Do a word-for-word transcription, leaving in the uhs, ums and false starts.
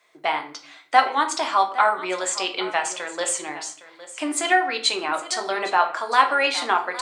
band that wants to help our real estate investor listeners. Consider reaching out to learn about collaboration opportunities